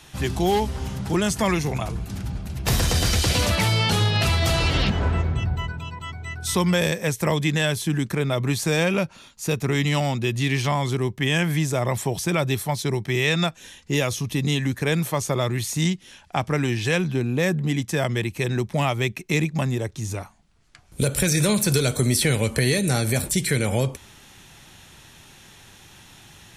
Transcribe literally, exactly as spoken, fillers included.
Écho, pour l'instant le journal. Sommet extraordinaire sur l'Ukraine à Bruxelles. Cette réunion des dirigeants européens vise à renforcer la défense européenne et à soutenir l'Ukraine face à la Russie après le gel de l'aide militaire américaine. Le point avec Eric Manirakiza. La présidente de la Commission européenne a averti que l'Europe